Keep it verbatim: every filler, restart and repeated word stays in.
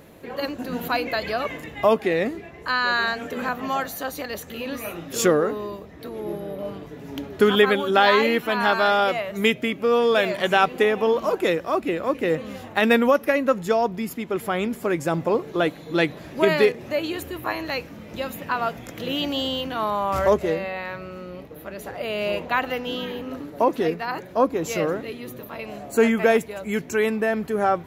Them to find a job. Okay. And to have more social skills. To, sure. To, to live in life, life and have a yes. meet people and yes. adaptable. Okay, okay, okay. Mm. And then what kind of job these people find, for example? Like, like well, if they... they used to find like jobs about cleaning or okay. um, for uh, gardening. Okay. Like that. Okay, yes, sure. They used to find. So you guys, you train them to have